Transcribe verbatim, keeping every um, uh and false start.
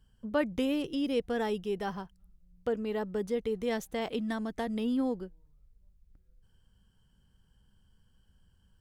बड्डे हीरे पर आई गेदा हा पर मेरा बजट एह्दे आस्तै इन्ना मता नेईं होग।